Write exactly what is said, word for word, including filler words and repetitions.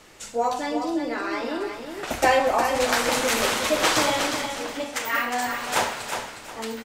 twelve ninety-nine. Guys, also